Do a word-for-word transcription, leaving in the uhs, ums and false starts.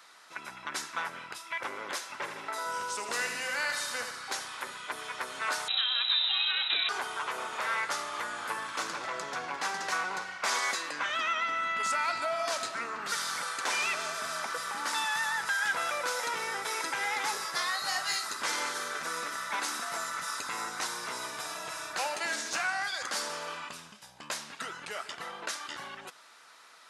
So when you ask me, cause I love blues. I love it. On this journey, good God.